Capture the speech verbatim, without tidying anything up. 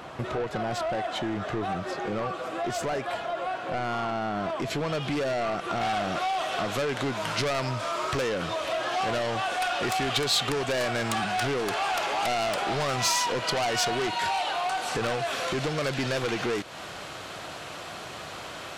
important aspect to improvement. You know, it's like uh, if you want to be a, a a very good drum player, you know, if you just go there and then drill uh, once or twice a week, you know, you're not gonna be never the great.